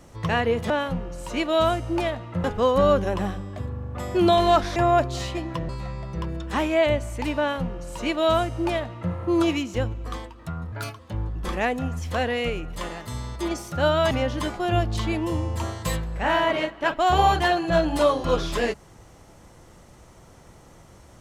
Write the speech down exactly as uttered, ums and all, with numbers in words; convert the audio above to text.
Карета сегодня подана, но лошадь очень. А если вам сегодня не везет, бронить форейтера не стоит, между прочим. Карета подана, но лошадь